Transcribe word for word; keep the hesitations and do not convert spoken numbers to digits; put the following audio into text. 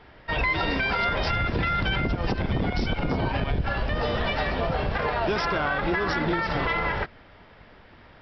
This guy, he lives in Houston.